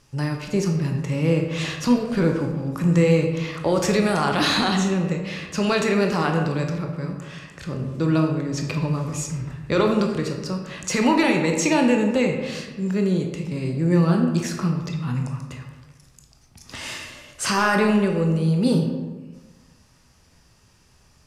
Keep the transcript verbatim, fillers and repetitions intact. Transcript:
나요 피디 선배한테 선곡표를 보고 근데 어 들으면 알아 하시는데 정말 들으면 다 아는 노래더라고요. 그런 놀라움을 요즘 경험하고 있습니다. 여러분도 그러셨죠? 제목이랑 매치가 안 되는데 은근히 되게 유명한 익숙한 것들이 많은 것 같아요. 사육육오 님이